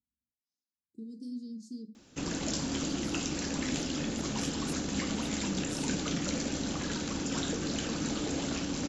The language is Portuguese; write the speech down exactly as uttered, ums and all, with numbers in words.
Como tem gente...